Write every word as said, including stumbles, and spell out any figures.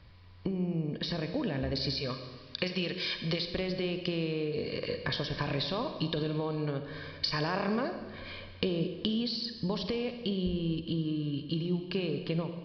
se recula la decisió. És dir, després que això se fa ressò i tot el món s'alarma, és vostè i diu que no,